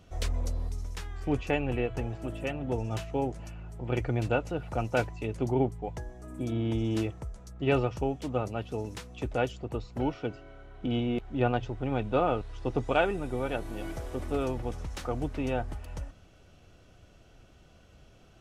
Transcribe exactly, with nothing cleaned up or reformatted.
случайно ли это, не случайно было, нашел в рекомендациях ВКонтакте эту группу. И я зашел туда, начал читать, что-то слушать. И я начал понимать, да, что-то правильно говорят мне. Что-то вот как будто я